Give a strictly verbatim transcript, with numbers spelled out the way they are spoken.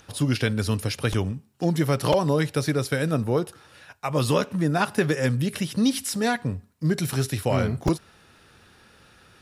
Zugeständnisse und Versprechungen. Und wir vertrauen euch, dass ihr das verändern wollt. Aber sollten wir nach der W M wirklich nichts merken, mittelfristig vor allem, mhm. kurz